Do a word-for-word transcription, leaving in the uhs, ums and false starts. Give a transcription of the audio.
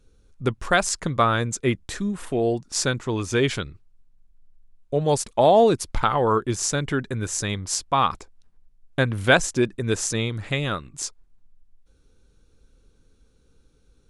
The press combines a twofold centralization. Almost all its power is centered in the same spot and vested in the same hands.